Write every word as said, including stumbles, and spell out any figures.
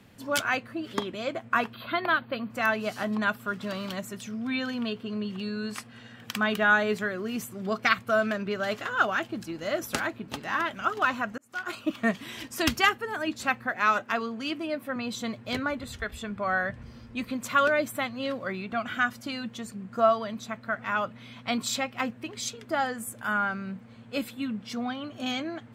What I created. I cannot thank Dahlia enough for doing this. It's really making me use my dies, or at least look at them and be like, oh, I could do this, or I could do that, and oh, I have this die. So definitely check her out. I will leave the information in my description bar. You can tell her I sent you, or you don't have to. Just go and check her out and check. I think she does, um, if you join in